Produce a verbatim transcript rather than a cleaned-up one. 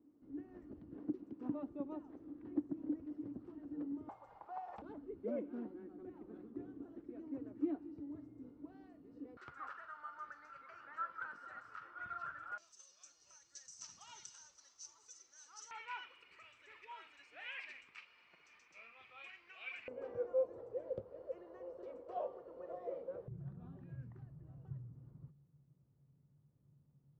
Stå fast, stå fast.